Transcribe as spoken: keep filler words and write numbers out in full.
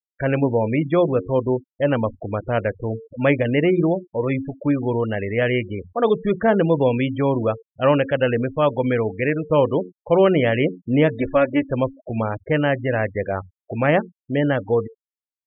Kane Muthomi njorua tondu ena mabuku matandatu maiganĩrĩirwo oro ibuku igũrũ na rĩrĩa rĩngĩ. Ona gũtuĩka nĩ Muthomi njorua aroneka ndarĩ mĩbango mĩrũngĩrĩru tondu korwo nĩ arĩ nĩ angĩbangĩte mabuku make na njĩra njega. Kumaya mena ngothi